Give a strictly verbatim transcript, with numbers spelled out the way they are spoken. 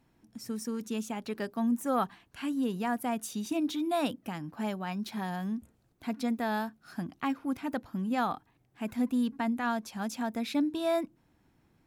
苏苏接下这个工作，她也要在期限之内赶快完成。她真的很爱护她的朋友，还特地搬到巧巧的身边。